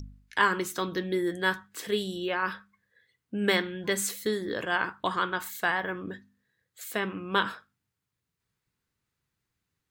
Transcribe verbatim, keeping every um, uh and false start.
Aniston Demina trea, Mendes fyra och Hanna Färm femma.